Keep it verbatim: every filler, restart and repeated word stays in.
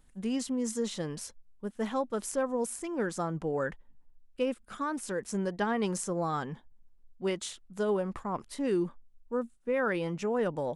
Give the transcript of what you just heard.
These musicians, with the help of several singers on board, gave concerts in the dining salon, which, though impromptu, were very enjoyable.